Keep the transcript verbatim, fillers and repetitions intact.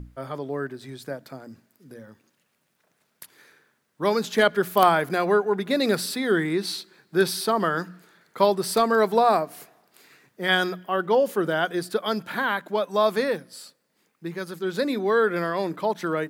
uh, how the Lord has used that time there. Romans chapter five. Now, we're, we're beginning a series this summer called the Summer of Love. And our goal for that is to unpack what love is. Because if there's any word in our own culture right